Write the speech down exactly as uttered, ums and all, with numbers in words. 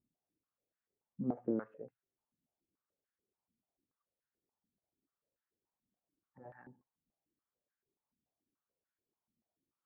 মাসি, মাসি। হ্যাঁ, হ্যাঁ।